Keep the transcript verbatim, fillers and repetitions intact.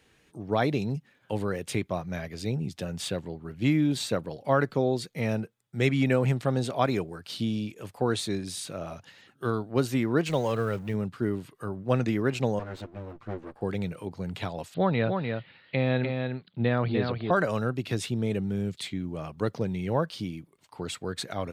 writing over at Tape Op Magazine. He's done several reviews, several articles, and maybe you know him from his audio work. He, of course, is uh, or was the original owner of New Improve, or one of the original owners of New Improve Recording in Oakland, California. California. And, and now he now is a he part is- owner because he made a move to uh, Brooklyn, New York. He, of course, works out of